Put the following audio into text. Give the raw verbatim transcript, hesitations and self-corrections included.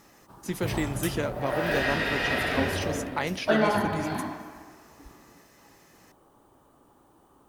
Sie verstehen sicher, warum der Landwirtschaftsausschuss einstimmig für diesen